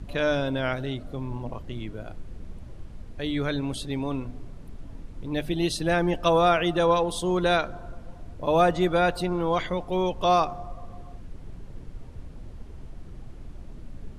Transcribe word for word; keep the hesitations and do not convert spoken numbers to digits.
كان عليكم رقيبا. أيها المسلمون، إن في الإسلام قواعد وأصولا وواجبات وحقوقا